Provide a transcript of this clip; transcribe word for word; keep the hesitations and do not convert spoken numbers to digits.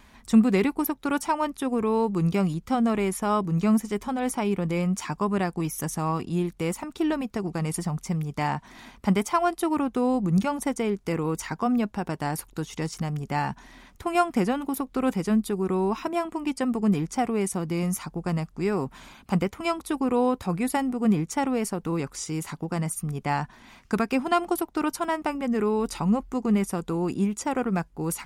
중부 내륙고속도로 창원 쪽으로 문경 이 터널에서 문경세제 터널 사이로는 작업을 하고 있어서 이 일대 삼 킬로미터 구간에서 정체입니다. 반대 창원 쪽으로도 문경세제 일대로 작업 여파받아 속도 줄여 지납니다. 통영 대전고속도로 대전 쪽으로 함양분기점 부근 일 차로에서는 사고가 났고요. 반대 통영 쪽으로 덕유산 부근 일 차로에서도 역시 사고가 났습니다. 그 밖에 호남고속도로 천안 방면으로 정읍 부근에서도 일 차로를 막고